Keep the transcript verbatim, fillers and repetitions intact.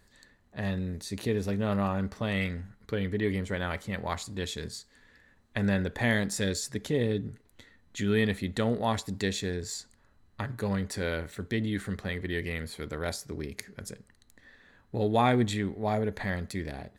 And the kid is like, no, no, I'm playing playing video games right now. I can't wash the dishes. And then the parent says to the kid, Julian, if you don't wash the dishes, I'm going to forbid you from playing video games for the rest of the week. That's it. Well, why would you, why would a parent do that?